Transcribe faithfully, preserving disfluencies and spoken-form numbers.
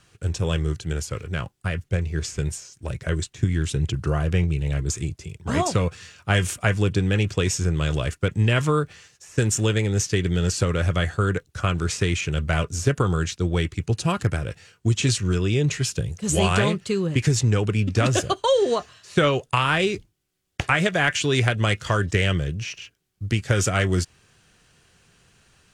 until I moved to Minnesota. Now, I've been here since like I was two years into driving, meaning I was eighteen, right? Oh. So I've I've lived in many places in my life, but never since living in the state of Minnesota have I heard conversation about zipper merge the way people talk about it, which is really interesting. Because they don't do it. Because nobody does it. No. So I I have actually had my car damaged because I was